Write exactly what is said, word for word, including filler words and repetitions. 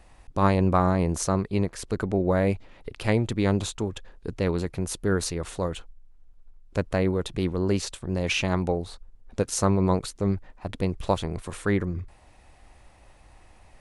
By and by, in some inexplicable way, it came to be understood that there was a conspiracy afloat, that they were to be released from their shambles, that some amongst them had been plotting for freedom.